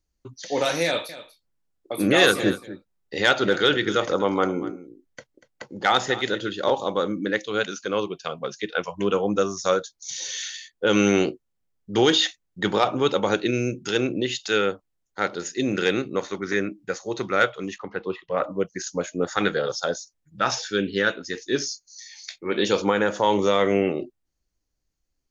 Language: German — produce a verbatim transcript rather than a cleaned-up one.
Oder Herd. Also ja, Herd. Herd oder Grill, wie gesagt, aber man Gasherd geht natürlich auch, aber im Elektroherd ist es genauso getan, weil es geht einfach nur darum, dass es halt ähm, durchgebraten wird, aber halt innen drin nicht, äh, halt das innen drin noch so gesehen das Rote bleibt und nicht komplett durchgebraten wird, wie es zum Beispiel in der Pfanne wäre. Das heißt, was für ein Herd es jetzt ist, würde ich aus meiner Erfahrung sagen,